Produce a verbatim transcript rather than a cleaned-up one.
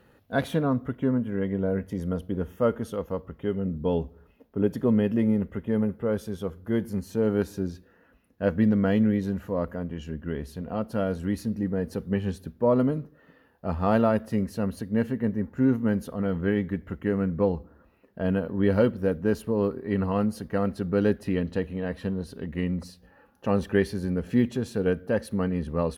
Action on procurement irregularities must be the focus of our procurement bill. Political meddling in the procurement process of goods and services have been the main reason for our country's regress, and O U T A has recently made submissions to Parliament uh, highlighting some significant improvements on a very good procurement bill, and uh, we hope that this will enhance accountability and taking actions against transgressors in the future so that tax money is well spent.